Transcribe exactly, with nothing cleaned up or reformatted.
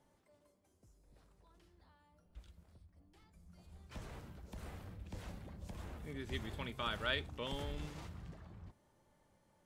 I think this needs to be twenty-five, right? Boom.